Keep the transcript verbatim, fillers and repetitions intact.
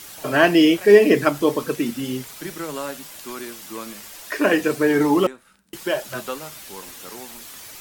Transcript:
หน้านี้ก็ยังเห็นทำตัวปกติดีใครจะไปรู้ล่ะแบบนั้น